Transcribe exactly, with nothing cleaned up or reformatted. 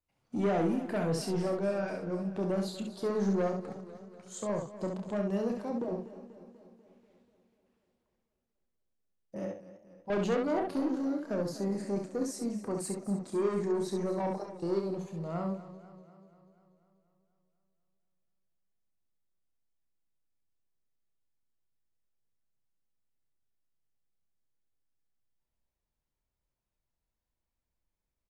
E aí, cara, você joga, joga um pedaço de queijo lá, pô. Só, tampa a panela e acabou. Pode jogar o queijo, né, cara? Você, você que decide. Pode ser com queijo ou você jogar uma manteiga no final.